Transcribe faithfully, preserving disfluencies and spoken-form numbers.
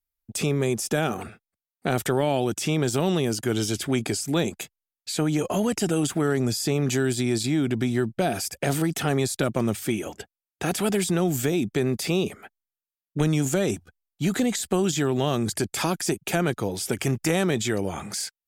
teammates down. After all, a team is only as good as its weakest link, so you owe it to those wearing the same jersey as you to be your best every time you step on the field. That's why there's no vape in team. When you vape, you can expose your lungs to toxic chemicals that can damage your lungs.